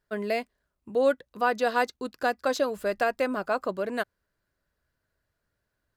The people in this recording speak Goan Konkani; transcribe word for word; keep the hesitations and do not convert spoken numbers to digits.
म्हणलें, बोट वा जहाज उदकांत कशें उफेंता तें म्हाका खबर ना.